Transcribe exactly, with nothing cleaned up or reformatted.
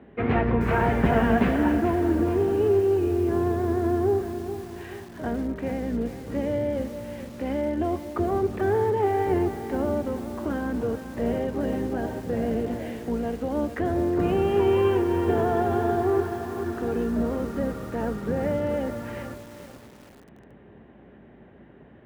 Aunque no estés, te lo contaré todo cuando te vuelva a ver. Un largo camino corremos esta vez.